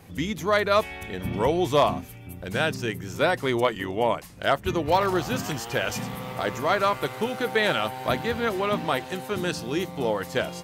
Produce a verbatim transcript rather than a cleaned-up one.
beads right up, and rolls off. And that's exactly what you want. After the water resistance test, I dried off the Cool Cabana by giving it one of my infamous leaf blower tests.